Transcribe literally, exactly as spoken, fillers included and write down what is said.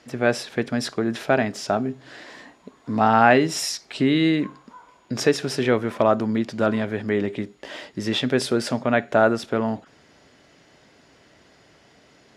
tivesse feito uma escolha diferente, sabe? Mas que... Não sei se você já ouviu falar do mito da linha vermelha, que existem pessoas que são conectadas pelo...